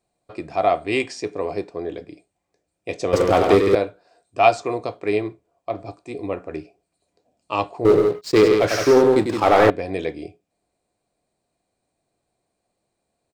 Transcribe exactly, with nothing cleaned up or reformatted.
की धारा वेग से प्रवाहित होने लगी। यह चमत्कार देखकर दासगणों का प्रेम और भक्ति उमड़ पड़ी। आंखों से अश्रुओं की धाराएं बहने लगी।